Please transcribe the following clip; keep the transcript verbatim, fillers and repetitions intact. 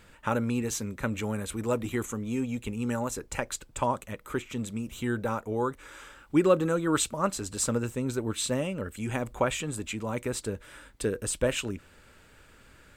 how to meet us and come join us. We'd love to hear from you. You can email us at texttalk at christians meet here dot org. We'd love to know your responses to some of the things that we're saying, or if you have questions that you'd like us to, to especially